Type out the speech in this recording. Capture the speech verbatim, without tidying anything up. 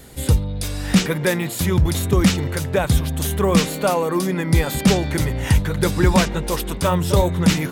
Когда нет сил быть стойким, когда все, что строил, стало руинами и осколками, когда плевать на то, что там за окнами, их